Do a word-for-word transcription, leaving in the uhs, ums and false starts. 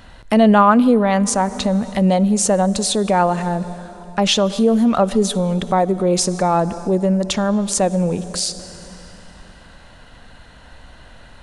And anon he ransacked him, and then he said unto Sir Galahad, I shall heal him of his wound by the grace of God within the term of seven weeks.